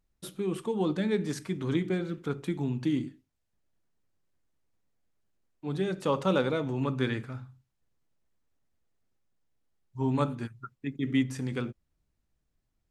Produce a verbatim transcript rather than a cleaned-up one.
उस पे उसको बोलते हैं कि जिसकी धुरी पे पृथ्वी घूमती है। मुझे चौथा लग रहा है, भूमध्य रेखा। भूमध्य, पृथ्वी के बीच से निकल।